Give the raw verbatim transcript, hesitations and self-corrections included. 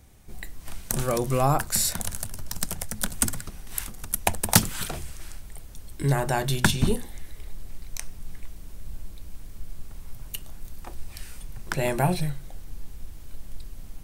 Roblox. Nada G G. Play in browser.